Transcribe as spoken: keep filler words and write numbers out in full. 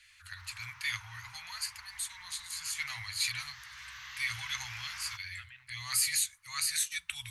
Cara, tirando terror e romance, também não sou nosso de assistir, não, mas tirando terror e romance, velho, eu assisto, eu assisto de tudo.